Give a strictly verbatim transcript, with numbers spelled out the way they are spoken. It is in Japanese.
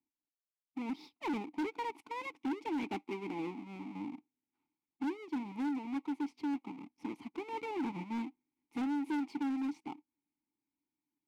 もうヒットでこれから使わなくていいんじゃないかっていうぐらい、もう、レンジに全部お任せしちゃうから、そう、魚料理がね、全然違いました。